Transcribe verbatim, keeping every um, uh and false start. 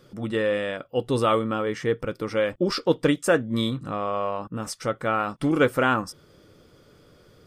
bude o to zaujímavejšie, pretože už o tridsať dní uh, nás čaká Tour de France.